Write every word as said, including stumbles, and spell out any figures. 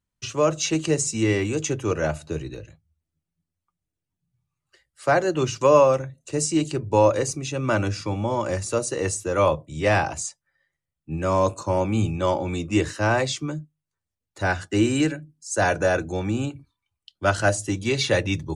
دشوار چه کسیه یا چطور رفتاری داره؟ فرد دشوار کسیه که باعث میشه من و شما احساس اضطراب، یأس، ناکامی، ناامیدی، خشم، تحقیر، سردرگمی و خستگی شدید بکنه.